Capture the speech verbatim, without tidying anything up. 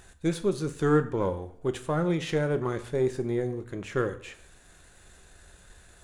This was the third blow, which finally shattered my faith in the Anglican Church.